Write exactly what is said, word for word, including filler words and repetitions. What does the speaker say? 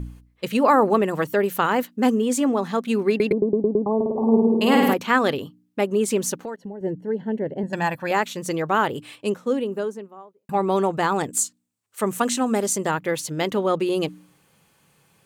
If you are a woman over thirty-five, magnesium will help you read and vitality. Magnesium supports more than three hundred enzymatic reactions in your body, including those involved in hormonal balance. From functional medicine doctors to mental well-being and